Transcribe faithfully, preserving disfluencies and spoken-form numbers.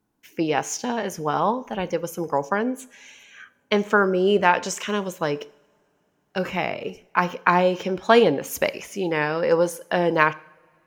fiesta as well that I did with some girlfriends. And for me, that just kind of was like, okay, I I can play in this space. You know, it was a nat-